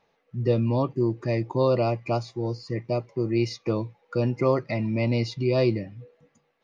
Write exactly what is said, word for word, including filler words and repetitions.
The Motu Kaikoura Trust was set up to restore, control and manage the island.